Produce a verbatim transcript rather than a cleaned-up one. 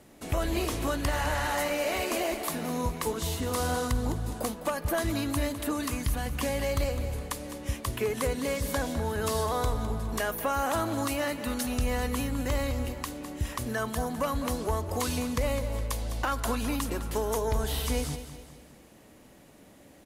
Kumpata nimetuliza kelele, kelele za moyo wangu. Nafahamu ya dunia ni mengi, na muomba Mungu akulinde, akulinde Poshe.